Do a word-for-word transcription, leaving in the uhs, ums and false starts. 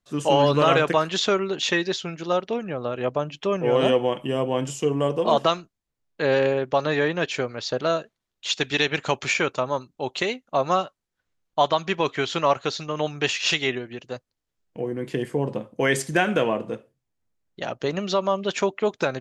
Sunucular Onlar artık yabancı server şeyde sunucularda oynuyorlar. Yabancı da o oynuyorlar. yaba- yabancı serverlarda var. Adam e, bana yayın açıyor mesela. İşte birebir kapışıyor, tamam okey, ama adam bir bakıyorsun arkasından on beş kişi geliyor birden. Oyunun keyfi orada. O eskiden de vardı. Ya benim zamanımda çok yoktu hani,